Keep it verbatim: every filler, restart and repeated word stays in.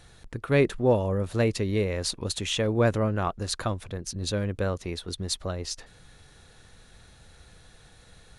The great war of later years was to show whether or not this confidence in his own abilities was misplaced.